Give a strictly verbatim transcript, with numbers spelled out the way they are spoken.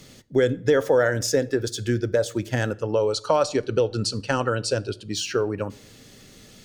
When, therefore, our incentive is to do the best we can at the lowest cost. You have to build in some counter incentives to be sure we don't